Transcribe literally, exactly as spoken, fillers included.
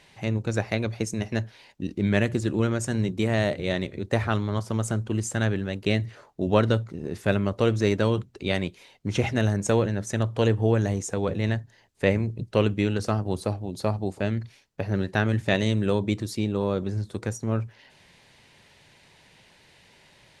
امتحان وكذا حاجة، بحيث ان احنا المراكز الاولى مثلا نديها يعني اتاحة على المنصة مثلا طول السنة بالمجان. وبرضك فلما طالب زي دوت يعني مش احنا اللي هنسوق لنفسنا، الطالب هو اللي هيسوق لنا. فاهم؟ الطالب بيقول لصاحبه وصاحبه وصاحبه. فاهم؟ فاحنا بنتعامل فعليا اللي هو بي تو سي، اللي هو بيزنس تو كاستمر.